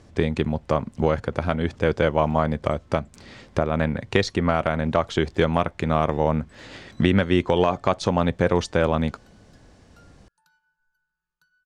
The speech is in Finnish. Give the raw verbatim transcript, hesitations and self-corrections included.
mainittiinkin, mutta voi ehkä tähän yhteyteen vaan mainita, että tällainen keskimääräinen D A X-yhtiön markkina-arvo on viime viikolla katsomani perusteella niin